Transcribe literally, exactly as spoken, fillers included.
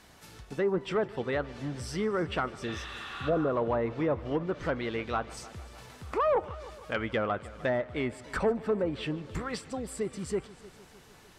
They were dreadful. They had zero chances. one nil away. We have won the Premier League, lads. Woo! There we go, lads. There is confirmation. Bristol City six.